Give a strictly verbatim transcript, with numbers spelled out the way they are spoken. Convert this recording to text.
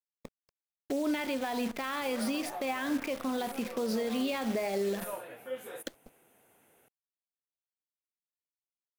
Una rivalità esiste anche con la tifoseria del